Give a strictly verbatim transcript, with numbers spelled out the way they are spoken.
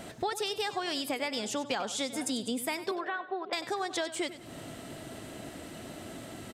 不过前一天侯友宜才在脸书表示自己已经三度让步，但柯文哲却